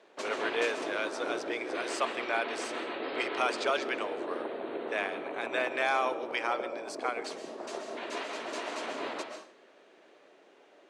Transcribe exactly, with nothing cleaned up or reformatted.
whatever it is, as, as being as something that is we pass judgment over then. And then now what we have in this kind of